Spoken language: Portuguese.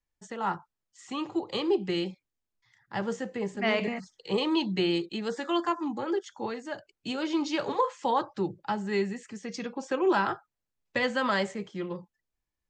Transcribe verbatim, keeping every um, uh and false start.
sei lá, cinco M B. Aí você pensa, meu Mega. Deus, M B. E você colocava um bando de coisa. E hoje em dia, uma foto, às vezes, que você tira com o celular, pesa mais que aquilo.